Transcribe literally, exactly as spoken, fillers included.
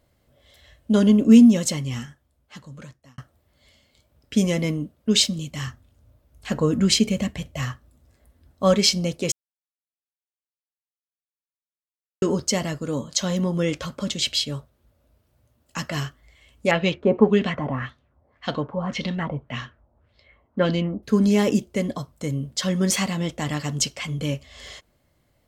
너는 웬 여자냐? 하고 물었다. 비녀는 루시입니다. 하고 루시 대답했다. 어르신네께서 옷자락으로 저의 몸을 덮어주십시오. 아가, 야훼께 복을 받아라. 하고 보아즈는 말했다. 너는 돈이야 있든 없든 젊은 사람을 따라 감직한데